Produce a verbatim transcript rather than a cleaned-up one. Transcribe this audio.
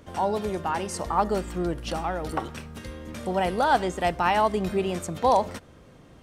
all over your body, so I'll go through a jar a week. But what I love is that I buy all the ingredients in bulk,